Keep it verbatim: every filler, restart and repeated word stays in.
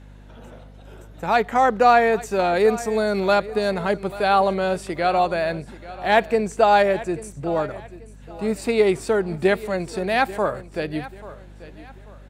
The high carb diets, uh, insulin, leptin, hypothalamus, you got all that. And Atkins diet, it's boredom. Do you see a certain difference in effort that you